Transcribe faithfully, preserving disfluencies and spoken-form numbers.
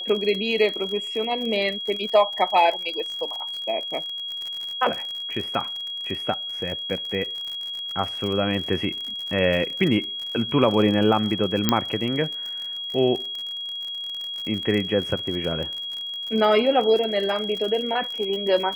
progredire professionalmente, mi tocca farmi questo master. Vabbè, ci sta, ci sta, se è per te, assolutamente sì. Eh, quindi tu lavori nell'ambito del marketing o intelligenza artificiale? No, io lavoro nell'ambito del marketing, ma